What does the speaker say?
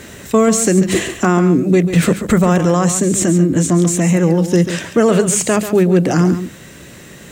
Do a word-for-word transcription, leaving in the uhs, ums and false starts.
for us, and um, we'd pr- provide a licence, and as long as they had all of the relevant stuff, we would um,